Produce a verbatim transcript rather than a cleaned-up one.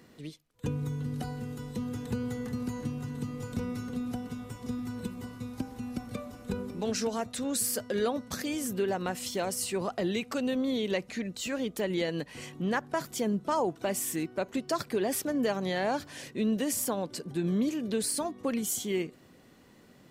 Lui. Bonjour à tous. L'emprise de la mafia sur l'économie et la culture italienne n'appartiennent pas au passé. Pas plus tard que la semaine dernière, une descente de mille deux cents policiers